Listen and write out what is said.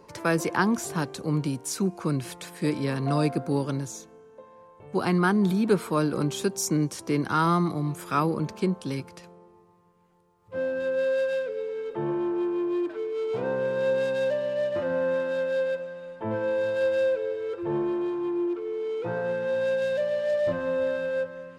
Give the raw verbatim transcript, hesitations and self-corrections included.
weil sie Angst hat um die Zukunft für ihr Neugeborenes. Wo ein Mann liebevoll und schützend den Arm um Frau und Kind legt.